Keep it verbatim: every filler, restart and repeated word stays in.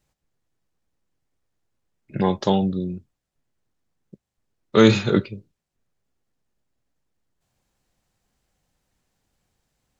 N'entendre. Oui, ok.